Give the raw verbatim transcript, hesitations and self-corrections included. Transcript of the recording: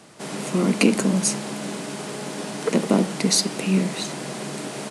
For giggles, the bug disappears.